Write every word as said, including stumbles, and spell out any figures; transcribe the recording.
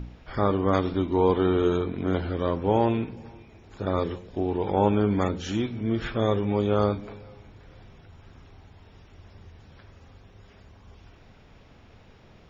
پروردگار مهربان در قرآن مجید می‌فرماید